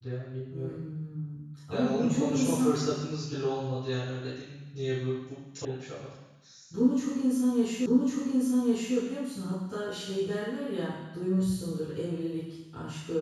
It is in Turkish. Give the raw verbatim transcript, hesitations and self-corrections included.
Yani bilmiyorum. Hmm. Yani Ama bunu oturup çok konuşma insan fırsatımız bile olmadı yani, öyle diyeyim. Niye bu bu bu şu an? Bunu çok insan yaşıyor. Bunu çok insan yaşıyor biliyor musun? Hatta şey derler ya, duymuşsundur, evlilik aşk